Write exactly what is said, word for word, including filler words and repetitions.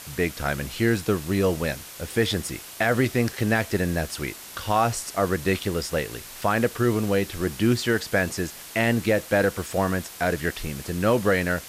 big time. And here's the real win. Efficiency. Everything's connected in NetSuite. Costs are ridiculous lately. Find a proven way to reduce your expenses and get better performance out of your team. It's a no-brainer.